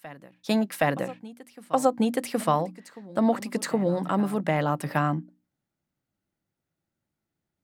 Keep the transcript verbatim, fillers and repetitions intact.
Ging ik verder. Was dat niet het geval, Was dat niet het geval dan mocht ik het gewoon aan me voorbij laten gaan.